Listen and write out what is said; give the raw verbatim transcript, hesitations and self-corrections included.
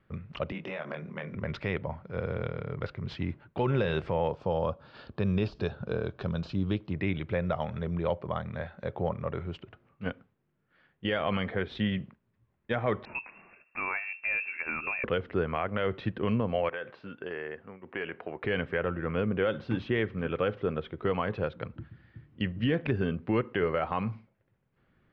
Og det er der, man, man, man skaber, øh, hvad skal man sige, grundlaget for, for den næste, øh, kan man sige, vigtige del i planteavlen, nemlig opbevaringen af, af korn, når det er høstet. Ja. Ja, og man kan jo sige, jeg har jo driftet i marken, jeg har jo tit undret mig over, at det altid, øh, nu bliver lidt provokerende for jer, der lytter med, men det er jo altid chefen eller driftlederen, der skal køre mig i taskerne. I virkeligheden burde det jo være ham,